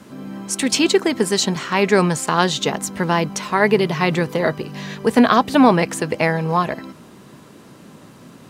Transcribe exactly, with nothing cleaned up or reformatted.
Strategically positioned hydro massage jets provide targeted hydrotherapy with an optimal mix of air and water.